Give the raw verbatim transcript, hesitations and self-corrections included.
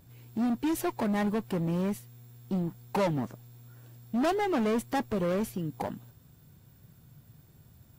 Y empiezo con algo que me es incómodo. No me molesta, pero es incómodo.